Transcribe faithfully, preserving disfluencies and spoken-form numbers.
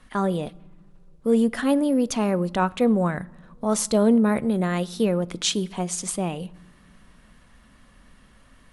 Elliot, will you kindly retire with Doctor Moore, while Stone, Martin, and I hear what the chief has to say?